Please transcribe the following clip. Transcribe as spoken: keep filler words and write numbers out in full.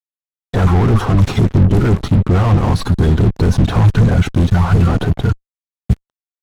Er wurde von Kate Doherty Brown ausgebildet, dessen Tochter er später heiratete.